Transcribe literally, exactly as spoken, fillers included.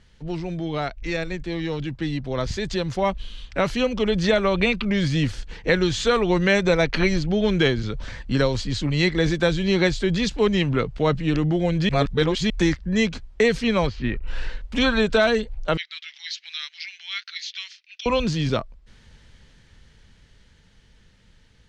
Bujumbura et à l'intérieur du pays pour la septième fois, affirme que le dialogue inclusif est le seul remède à la crise burundaise. Il a aussi souligné que les États-Unis restent disponibles pour appuyer le Burundi, mais aussi technique et financier. Plus de détails avec notre correspondant à Bujumbura, Christophe Nkurunziza.